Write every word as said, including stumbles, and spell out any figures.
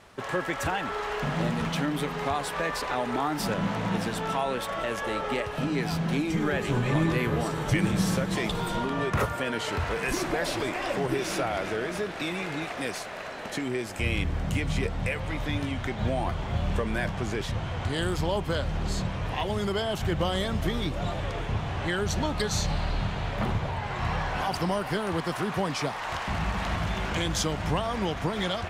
The perfect timing. And in terms of prospects, Almanza is as polished as they get. He is game ready on day one. And he's such a fluid finisher, especially for his size. There isn't any weakness to his game. Gives you everything you could want from that position. Here's Lopez following the basket by M P. Here's Lucas. Off the mark there with the three-point shot. And so Brown will bring it up.